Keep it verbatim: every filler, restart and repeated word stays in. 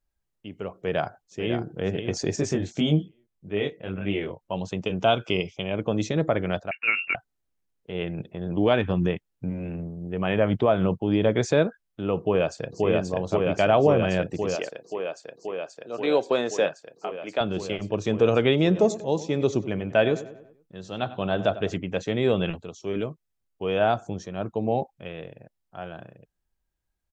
y prosperar, ¿sí? Es, ese es el fin del riego. Vamos a intentar que generar condiciones para que nuestra planta, en, en lugares donde mmm, de manera habitual no pudiera crecer, lo puede hacer. Puede hacer vamos a aplicar hacer, agua de manera hacer, artificial. Puede hacer, puede hacer, puede hacer. Los riegos pueden ser aplicando el cien por ciento de los requerimientos o siendo suplementarios en zonas con altas precipitaciones y donde nuestro suelo pueda funcionar como eh, a la,